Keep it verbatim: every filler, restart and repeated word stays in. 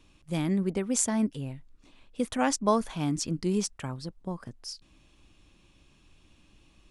Then, with a resigned air, he thrust both hands into his trouser pockets.